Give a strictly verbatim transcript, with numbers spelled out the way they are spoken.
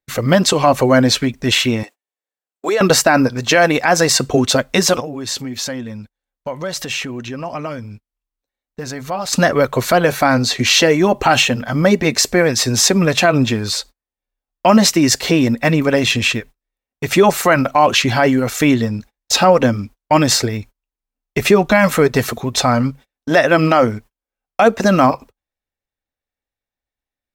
For Mental Health Awareness Week this year, we understand that the journey as a supporter isn't always smooth sailing, but rest assured you're not alone. There's a vast network of fellow fans who share your passion and may be experiencing similar challenges. Honesty is key in any relationship. If your friend asks you how you are feeling, tell them honestly. If you're going through a difficult time, let them know. Opening up